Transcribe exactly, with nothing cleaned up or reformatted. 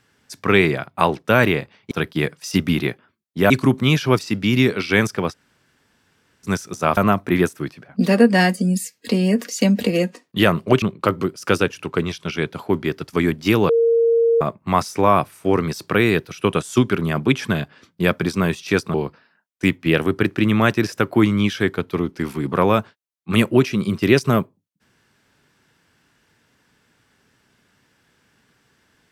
спрея Алтария и строке в Сибири. Я и крупнейшего в Сибири женского бизнес-завтра. Она, приветствую тебя. Да-да-да, Денис, привет, всем привет. Ян, очень, как бы сказать, что, конечно же, это хобби, это твое дело. Масла в форме спрея – это что-то супер необычное. Я признаюсь честно, что ты первый предприниматель с такой нишей, которую ты выбрала. Мне очень интересно